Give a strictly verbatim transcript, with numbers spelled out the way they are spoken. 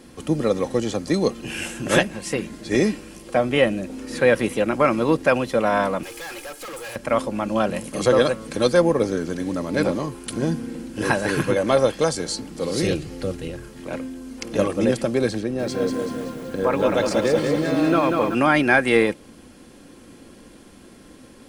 ¿Costumbre la de los coches antiguos? ¿Eh? Sí. ¿Sí? También soy aficionado. Bueno, me gusta mucho la, la mecánica, todo lo que es trabajos manuales. O Entonces, sea, que no, que no te aburres de, de ninguna manera, ¿no? ¿no? ¿Eh? Nada. Este, porque además das clases todos los días. Sí, todos los días, claro. ¿Y a los niños también les enseñas? Eh, eh, eh, no, no, no hay nadie